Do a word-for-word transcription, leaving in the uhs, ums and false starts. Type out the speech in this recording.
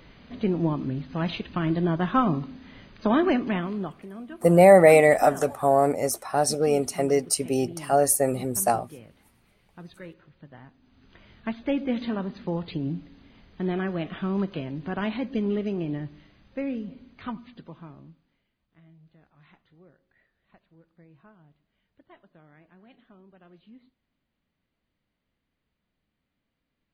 didn't want me, so I should find another home. So I went round knocking on doors. The narrator of the poem is possibly intended to be Tennyson himself. I was grateful for that. I stayed there till I was fourteen, and then I went home again. But I had been living in a very comfortable home, and uh, I had to work, had to work very hard. But that was all right. I went home, but I was used